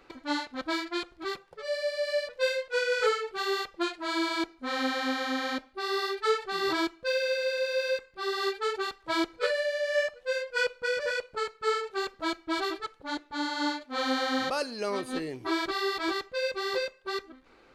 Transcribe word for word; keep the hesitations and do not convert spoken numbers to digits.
Balancez.